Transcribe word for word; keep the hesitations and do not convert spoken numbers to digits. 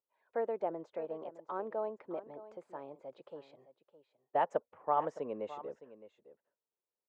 further demonstrating its ongoing commitment to science education. That's a promising initiative.